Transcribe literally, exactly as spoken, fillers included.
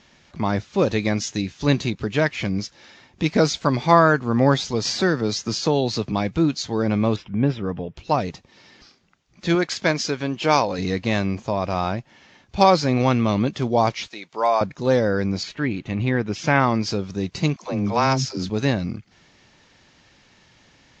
my foot against the flinty projections, because from hard remorseless service the soles of my boots were in a most miserable plight. Too expensive and jolly again, thought I, pausing one moment to watch the broad glare in the street, and hear the sounds of the tinkling glasses within.